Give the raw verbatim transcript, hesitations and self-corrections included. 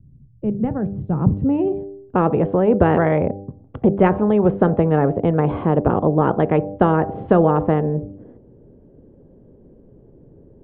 it never stopped me, obviously, but right. it definitely was something that I was in my head about a lot. Like I thought so often,